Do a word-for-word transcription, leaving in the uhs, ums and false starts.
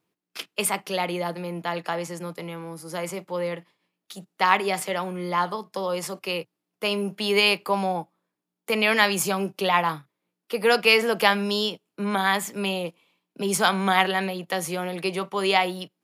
esa claridad mental que a veces no tenemos, o sea, ese poder quitar y hacer a un lado todo eso que te impide como tener una visión clara, que creo que es lo que a mí más me, me hizo amar la meditación, el que yo podía ahí